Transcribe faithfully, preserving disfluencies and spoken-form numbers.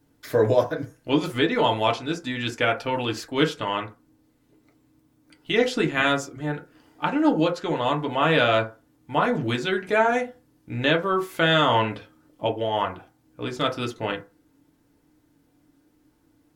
For what? Well, this video I'm watching, this dude just got totally squished on. He actually has, man, I don't know what's going on, but my uh, my wizard guy never found a wand. At least not to this point.